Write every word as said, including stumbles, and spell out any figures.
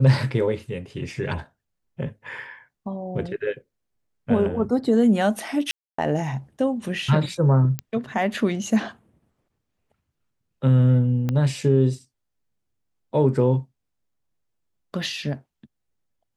那给我一点提示啊。我哦，觉得，我我嗯、都觉得你要猜出来嘞，都不啊，是，是吗？就排除一下。嗯，那是欧洲。不是，